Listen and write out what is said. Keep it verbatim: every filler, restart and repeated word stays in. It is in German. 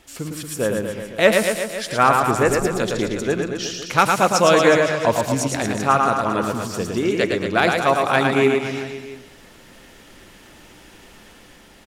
fünfzehn F Strafgesetzbuch, da steht drin, Kraftfahrzeuge, auf die sich eine Tat nach dreihundertfünfzehn D, da gehen wir gleich drauf eingehen,